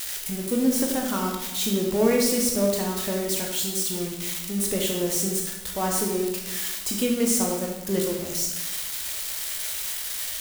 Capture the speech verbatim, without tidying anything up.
In the goodness of her heart, she laboriously spelt out her instructions to me in special lessons twice a week to give Miss Sullivan a little rest.